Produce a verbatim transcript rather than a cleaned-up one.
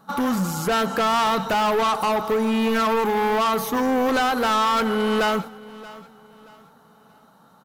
الزكاة وأطيعوا الرسول لعلكم